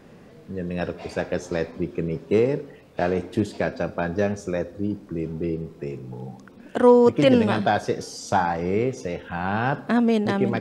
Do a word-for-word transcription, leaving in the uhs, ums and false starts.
Njenengan rebusaken seledri kenikir kalih jus kacang panjang seledri blimbing timun. Rutin dengan tasik sae sehat. Amin amin.